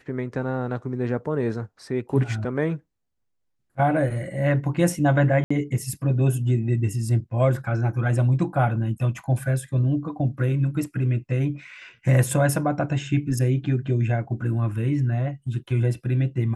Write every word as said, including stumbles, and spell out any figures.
pimenta na, na comida japonesa. Você curte também? Cara, é é porque assim, na verdade, esses produtos de, de- desses empórios, casas naturais, é muito caro, né? Então, eu te confesso que eu nunca comprei, nunca experimentei. É só essa batata chips aí que, eu- que eu já comprei uma vez, né? De que eu já experimentei.